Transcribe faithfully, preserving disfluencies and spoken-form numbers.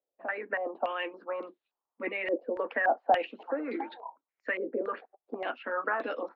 caveman times when we needed to look outside for food. So you'd be looking out for a rabbit or